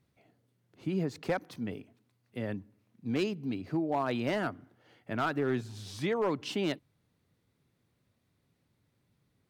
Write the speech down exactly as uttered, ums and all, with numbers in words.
He has kept me and made me who I am. And I, there is zero chance